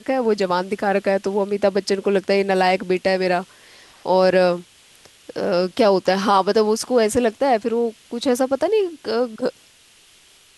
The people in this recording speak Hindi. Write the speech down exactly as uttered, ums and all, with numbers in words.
है, वो जवान दिखा रखा है, तो वो अमिताभ बच्चन को लगता है ये नालायक बेटा है मेरा। और अ, क्या होता है, हाँ मतलब उसको ऐसे लगता है, फिर वो कुछ ऐसा पता नहीं,